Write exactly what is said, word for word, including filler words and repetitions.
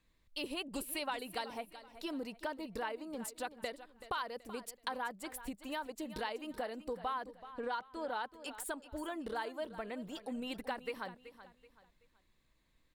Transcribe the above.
ਇਹ ਗੁੱਸੇ ਵਾਲੀ ਗੱਲ ਹੈ ਕੀ ਅਮਰੀਕਾ ਦੇ ਡਰਾਈਵਿੰਗ ਇੰਸਟ੍ਰਕਟਰ ਭਾਰਤ ਵਿੱਚ ਅਰਾਜਕ ਸਥਿਤੀਆਂ ਵਿੱਚ ਡਰਾਈਵਿੰਗ ਕਰਨ ਤੋਂ ਬਾਅਦ ਰਾਤੋ ਰਾਤ ਇੱਕ ਸੰਪੂਰਨ ਡਰਾਈਵਰ ਬਣਨ ਦੀ ਉਮੀਦ ਕਰਦੇ ਹਨ।